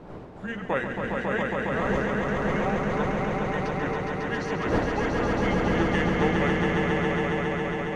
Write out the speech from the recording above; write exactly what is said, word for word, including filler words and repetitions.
Created by